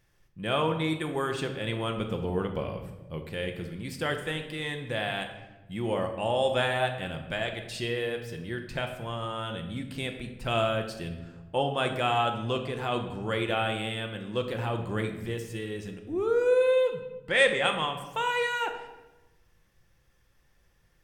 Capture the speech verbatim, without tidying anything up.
No need to worship anyone but the Lord above, okay? Because when you start thinking that you are all that and a bag of chips and you're Teflon and you can't be touched and, oh my God, look at how great I am and look at how great this is and, woo, baby, I'm on fire.